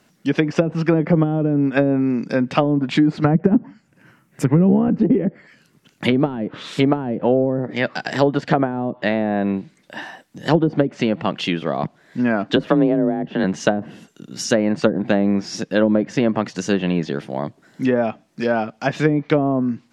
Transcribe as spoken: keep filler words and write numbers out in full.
You think Seth is going to come out and, and, and tell him to choose SmackDown? It's like, we don't want you here. He might. He might. Or he'll, he'll just come out and he'll just make C M Punk choose Raw. Yeah. Just from the interaction and Seth saying certain things, it'll make C M Punk's decision easier for him. Yeah. Yeah. I think um,